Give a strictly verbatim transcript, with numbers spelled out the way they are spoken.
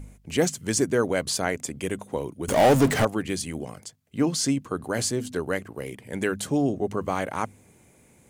Just visit their website to get a quote with all the coverages you want. You'll see Progressive's direct rate, and their tool will provide options